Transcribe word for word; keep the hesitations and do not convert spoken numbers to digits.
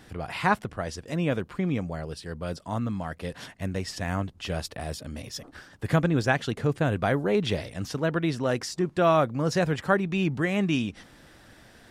at about half the price of any other premium wireless earbuds on the market, and they sound just as amazing. The company was actually co-founded by Ray J and celebrities like Snoop Dogg, Melissa Etheridge, Cardi B, Brandy.